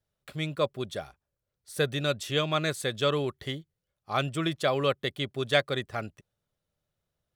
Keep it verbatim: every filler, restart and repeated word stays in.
ଲକ୍ଷ୍ମୀଙ୍କ ପୂଜା, ସେଦିନ ଝିଅମାନେ ଶେଯରୁ ଉଠି, ଆଞ୍ଜୁଳି ଚାଉଳ ଟେକି ପୂଜା କରିଥାନ୍ତି ।